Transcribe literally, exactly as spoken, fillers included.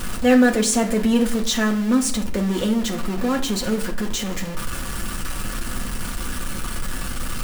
Their mother said the beautiful child must have been the angel who watches over good children.